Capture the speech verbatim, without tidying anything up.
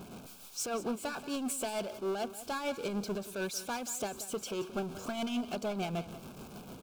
So with that being said, let's dive into the first five steps to take when planning a dynamic